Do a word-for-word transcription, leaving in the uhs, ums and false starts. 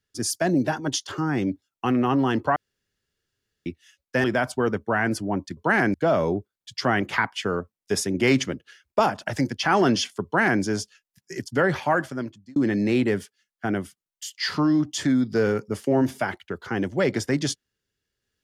is spending that much time on an online property, then that's where the brands want to brand go to try and capture this engagement. But I think the challenge for brands is it's very hard for them to do in a native kind of true to the, the form factor kind of way, because they just